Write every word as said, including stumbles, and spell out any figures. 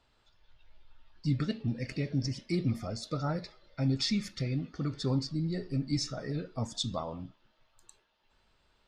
Die Briten erklärten sich ebenfalls bereit, eine Chieftain-Produktionslinie in Israel aufzubauen.